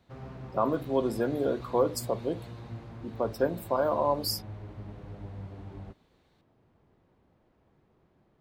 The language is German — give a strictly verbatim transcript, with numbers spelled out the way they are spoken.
Damit wurde Samuel Colts Fabrik, die Patent Firearms